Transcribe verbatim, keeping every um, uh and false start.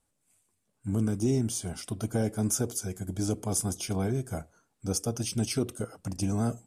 Мы надеемся, что такая концепция, как безопасность человека, достаточно четко определена